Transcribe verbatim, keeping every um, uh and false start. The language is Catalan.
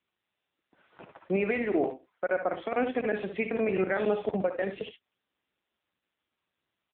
Nivell u, per a persones que necessiten millorar en les competències